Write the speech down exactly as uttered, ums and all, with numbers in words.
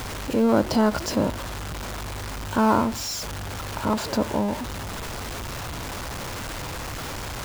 You attacked us after all.